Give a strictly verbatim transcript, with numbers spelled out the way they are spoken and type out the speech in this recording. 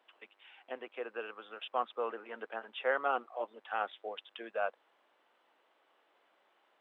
indicated that it was the responsibility of the independent chairman of the task force to do that.